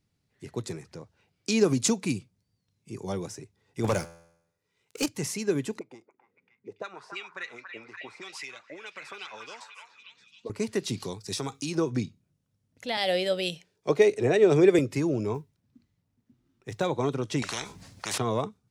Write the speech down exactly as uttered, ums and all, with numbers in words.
Y escuchen esto. Ido Bichuki, o algo así. Digo, pará. Este es Ido Bichuki que estamos siempre en, en discusión si era una persona o dos. Porque este chico se llama Ido B. Claro, Ido B. Ok, en el año dos mil veintiuno estaba con otro chico que se llamaba